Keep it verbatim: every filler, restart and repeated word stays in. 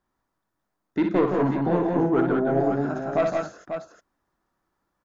People from all over the world have passed